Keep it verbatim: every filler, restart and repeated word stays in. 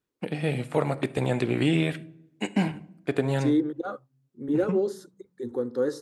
eh, forma que tenían de vivir, que Sí, tenían. mira mira Ujú, vos, en cuanto a